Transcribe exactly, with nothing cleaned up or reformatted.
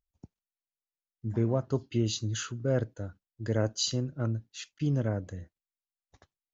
"Była to pieśń Schuberta, Gretchen an Spinnrade."